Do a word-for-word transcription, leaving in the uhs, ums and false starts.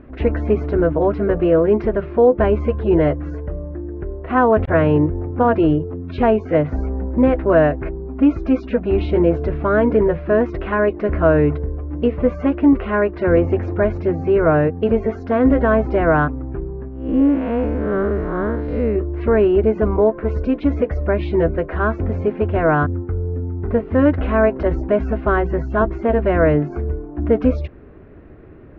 electric system of automobile into the four basic units: powertrain, body, chassis, network. This distribution is defined in the first character code. If the second character is expressed as zero, it is a standardized error. three It is a more prestigious expression of the car-specific error. The third character specifies a subset of errors. The distribution